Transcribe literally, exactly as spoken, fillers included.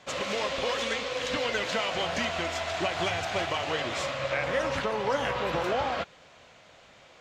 But more importantly, doing their job on defense like last play by Raiders. And here's Durant with a long